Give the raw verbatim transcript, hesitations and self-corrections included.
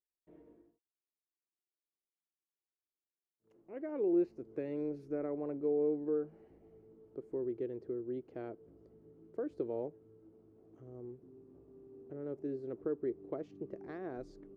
I got a list of things that I want to go over before we get into a recap. First of all, um, I don't know if this is an appropriate question to ask,